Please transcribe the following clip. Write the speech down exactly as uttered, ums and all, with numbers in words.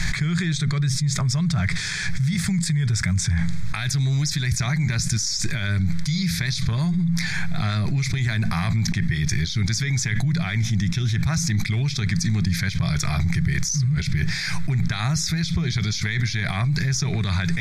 Kirche ist der Gottesdienst am Sonntag. Wie funktioniert das Ganze? Also man muss vielleicht sagen, dass das äh, die Vesper äh, ursprünglich ein Abendgebet ist und deswegen sehr gut eigentlich in die Kirche passt. Im Kloster gibt es immer die Vesper als Abendgebet zum Beispiel. Und das Vesper ist ja das schwäbische Abendessen oder halt